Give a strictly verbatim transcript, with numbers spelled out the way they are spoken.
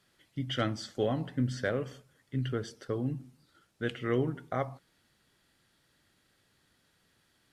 He transformed himself into a stone that rolled up